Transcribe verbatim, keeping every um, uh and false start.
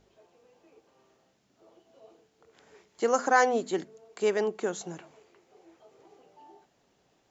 телохранитель кевин костнер